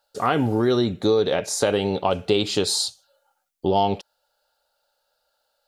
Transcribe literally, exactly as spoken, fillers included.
I'm really good at setting audacious long